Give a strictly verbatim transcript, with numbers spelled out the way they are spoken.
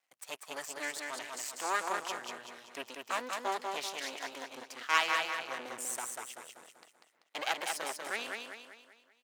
It takes listeners on a historical journey through the untold history of the entire women's suffrage movement. In episode three,